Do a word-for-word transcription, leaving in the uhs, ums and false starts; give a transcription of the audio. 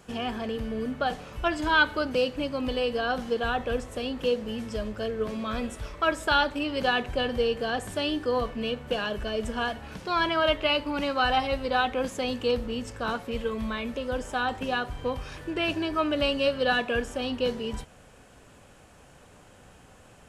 है हनीमून पर, और जहां आपको देखने को मिलेगा विराट और सई के बीच जमकर रोमांस, और साथ ही विराट कर देगा सई को अपने प्यार का इजहार। तो आने वाला ट्रैक होने वाला है विराट और सई के बीच काफ़ी रोमांटिक, और साथ ही आपको देखने को मिलेंगे विराट और सई के बीच